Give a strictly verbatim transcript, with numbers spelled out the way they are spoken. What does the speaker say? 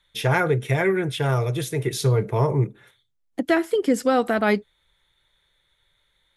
child and carer and child. I just think it's so important. I think as well that I